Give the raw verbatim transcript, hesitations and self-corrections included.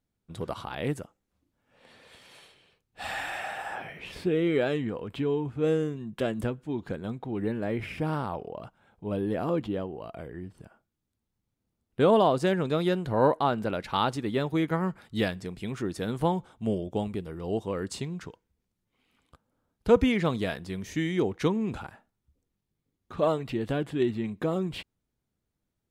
做的孩子。虽然有纠纷，但他不可能雇人来杀我。我了解我儿子。刘老先生将烟头按在了茶几的烟灰缸，眼睛平视前方，目光变得柔和而清澈。他闭上眼睛，须臾又睁开。况且他最近刚起。